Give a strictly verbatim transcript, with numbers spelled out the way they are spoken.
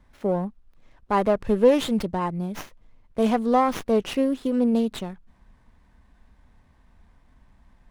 For, by their perversion to badness, they have lost their true human nature.